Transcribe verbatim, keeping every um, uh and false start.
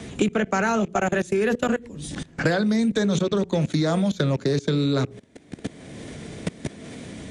y preparados para recibir estos recursos? Realmente nosotros confiamos en lo que es el, la